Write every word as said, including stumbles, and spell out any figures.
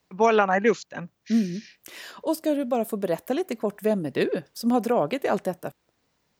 bollarna i luften. Mm. Och ska du bara få berätta lite kort, vem är du som har dragit i allt detta?